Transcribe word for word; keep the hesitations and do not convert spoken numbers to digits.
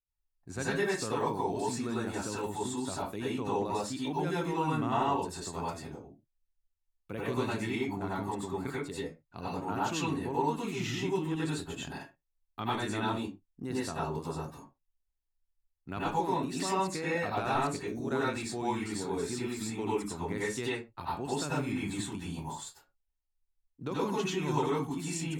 Za deväťsto rokov osídlenia Selfosu sa v tejto oblasti objavilo len málo cestovateľov. Prekonať rieku na Konskom chrbte alebo na člne bolo totiž životu nebezpečné. A medzi nami nestálo to za to. Napokon islandské a dánske úrady spojili svoje sily v symbolickom geste a postavili vysutý most. Dokončili ho v roku tisíc